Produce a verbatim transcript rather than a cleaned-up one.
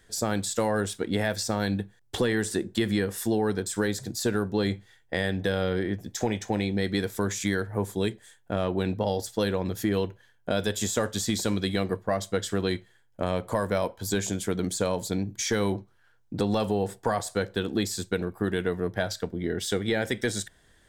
signed stars, but you have signed players that give you a floor that's raised considerably. And uh, twenty twenty may be the first year, hopefully, uh, when ball's played on the field, uh, that you start to see some of the younger prospects really uh, carve out positions for themselves and show the level of prospect that at least has been recruited over the past couple of years. So, yeah, I think this is